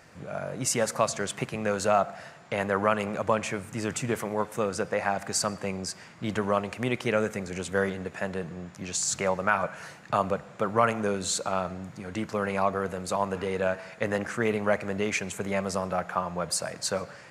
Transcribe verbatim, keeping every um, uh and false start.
uh, E C S clusters picking those up, and they're running a bunch of, these are two different workflows that they have because some things need to run and communicate, other things are just very independent and you just scale them out. Um, but, but running those um, you know, deep learning algorithms on the data and then creating recommendations for the Amazon dot com website. So